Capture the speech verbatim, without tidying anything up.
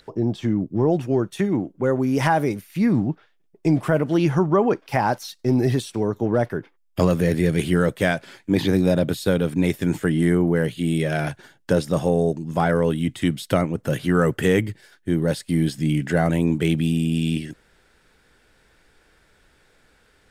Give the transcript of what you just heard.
into World War Two, where we have a few incredibly heroic cats in the historical record. I love the idea of a hero cat. It makes me think of that episode of Nathan For You where he uh, does the whole viral YouTube stunt with the hero pig who rescues the drowning baby.